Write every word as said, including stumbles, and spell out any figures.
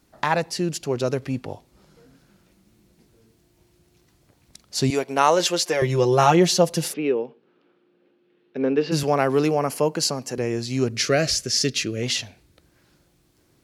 attitudes towards other people. So you acknowledge what's there. You allow yourself to feel. And then this is one I really want to focus on today, is you address the situation.